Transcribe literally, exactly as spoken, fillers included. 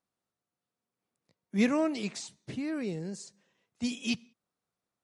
We don't experience the